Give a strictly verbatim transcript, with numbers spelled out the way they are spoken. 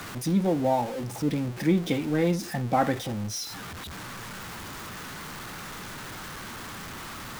medieval wall including three gateways and barbicans.